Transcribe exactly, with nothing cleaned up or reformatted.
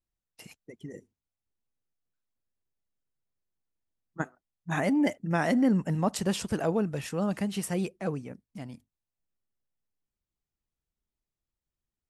كده كده. مع, مع ان مع ان الم- الماتش ده الشوط الاول برشلونه ما كانش سيء قوي يعني يعني